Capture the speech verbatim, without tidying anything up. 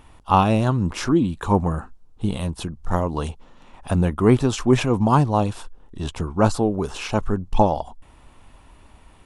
"I am Tree Comber," he answered proudly, "and the greatest wish of my life is to wrestle with Shepherd Paul."